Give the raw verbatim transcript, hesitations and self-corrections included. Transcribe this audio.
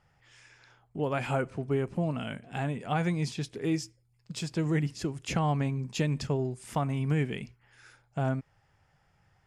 what they hope will be a porno, and it, I think it's just it's just a really sort of charming, gentle, funny movie. Um,